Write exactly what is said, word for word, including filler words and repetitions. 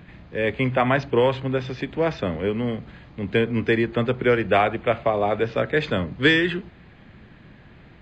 é, quem está mais próximo dessa situação. Eu não, não, ter, não teria tanta prioridade para falar dessa questão. Vejo